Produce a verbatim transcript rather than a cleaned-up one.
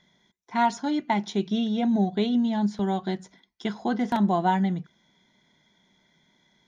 ترس‌های بچگی یه موقعی میان سراغت که خودت هم باور نمی‌کنی.